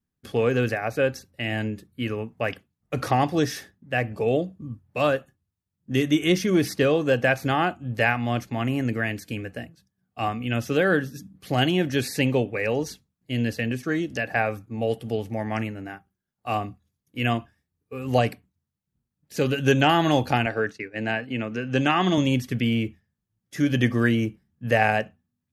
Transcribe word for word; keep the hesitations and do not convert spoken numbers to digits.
deploy those assets and it'll like accomplish that goal. But the the issue is still that that's not that much money in the grand scheme of things. Um, you know, so there are plenty of just single whales in this industry that have multiples more money than that. Um, you know, like, so the, the nominal kind of hurts you, and that, you know, the, the nominal needs to be to the degree that